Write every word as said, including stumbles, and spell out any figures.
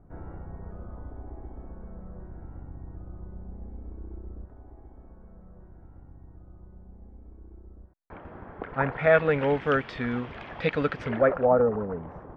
I'm paddling over to take a look at some white water lilies.